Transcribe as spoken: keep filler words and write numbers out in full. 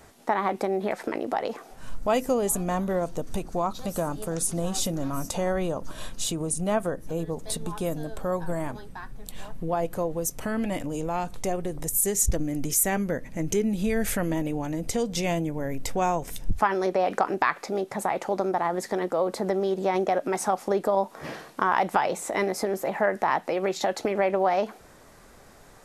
then I didn't hear from anybody. Waiko is a member of the Pikwakanagan First Nation in Ontario. She was never able to begin the program. Waiko was permanently locked out of the system in December and didn't hear from anyone until January twelfth. Finally, they had gotten back to me because I told them that I was going to go to the media and get myself legal uh, advice. And as soon as they heard that, they reached out to me right away.